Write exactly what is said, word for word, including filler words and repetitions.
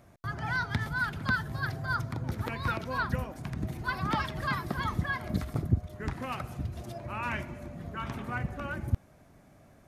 Good cross. All right, you got the right cut.